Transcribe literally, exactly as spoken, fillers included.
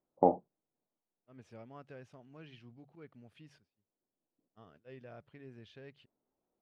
Oh. Non, mais c'est vraiment intéressant. Moi, j'y joue beaucoup avec mon fils aussi. Hein. Là, il a appris les échecs.